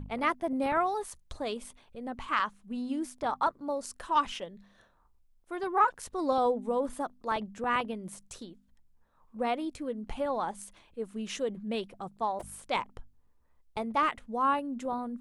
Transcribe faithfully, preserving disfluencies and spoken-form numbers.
and at the narrowest place in the path we used the utmost caution, for the rocks below rose up like dragons' teeth, ready to impale us if we should make a false step. And that wine-drawn